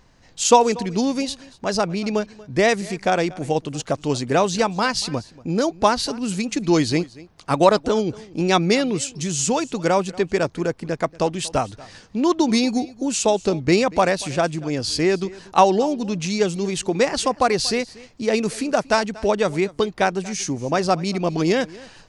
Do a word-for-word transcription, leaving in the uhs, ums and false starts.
Sol entre nuvens, mas a mínima deve ficar aí por volta dos quatorze graus e a máxima não passa dos vinte e dois, hein? Agora estão em a menos dezoito graus de temperatura aqui na capital do estado. No domingo, o sol também aparece já de manhã cedo. Ao longo do dia, as nuvens começam a aparecer e aí no fim da tarde pode haver pancadas de chuva. Mas a mínima amanhã